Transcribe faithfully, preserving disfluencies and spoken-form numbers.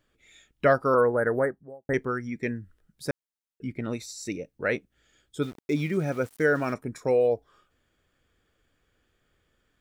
darker or lighter white wallpaper, you can set, you can at least see it, right? So you do have a fair amount of control